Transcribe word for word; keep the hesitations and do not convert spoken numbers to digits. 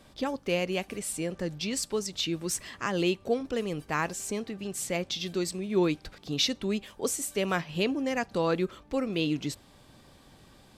que altera e acrescenta dispositivos à Lei Complementar cento e vinte e sete de dois mil e oito, que institui o sistema remuneratório por meio de